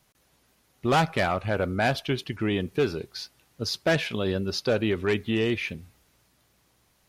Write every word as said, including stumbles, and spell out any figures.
Blackout had a master's degree in physics, especially in the study of radiation.